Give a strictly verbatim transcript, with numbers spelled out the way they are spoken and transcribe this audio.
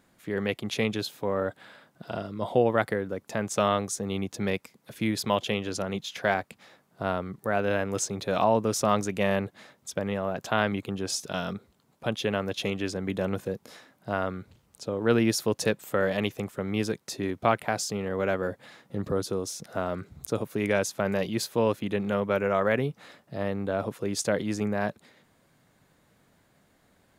if you're making changes for um, a whole record, like ten songs, and you need to make a few small changes on each track, um, rather than listening to all of those songs again, spending all that time, you can just um, punch in on the changes and be done with it. Um, so a really useful tip for anything from music to podcasting or whatever in Pro Tools. Um, so hopefully you guys find that useful if you didn't know about it already, and uh, hopefully you start using that